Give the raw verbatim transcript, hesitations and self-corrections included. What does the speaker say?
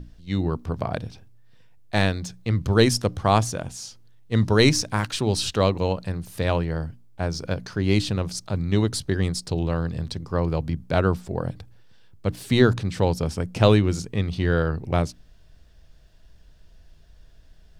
you were provided. And embrace the process. Embrace actual struggle and failure as a creation of a new experience to learn and to grow. They'll be better for it. But fear controls us. Like Kelly was in here last